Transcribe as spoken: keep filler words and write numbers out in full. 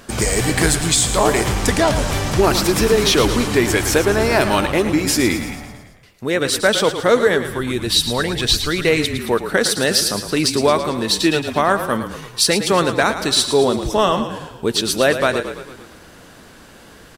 Gay because we started together. Watch the Today Show weekdays at seven a.m. on N B C. We have a special program for you this morning, just three days before Christmas. I'm pleased to welcome the student choir from Saint John the Baptist School in Plum, which is led by the